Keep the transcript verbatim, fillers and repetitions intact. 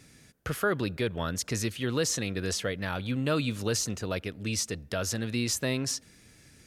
preferably good ones, because if you're listening to this right now, you know you've listened to like at least a dozen of these things.